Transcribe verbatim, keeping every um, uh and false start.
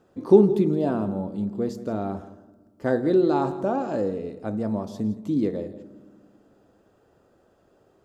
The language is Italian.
Continuiamo in questa carrellata e andiamo a sentire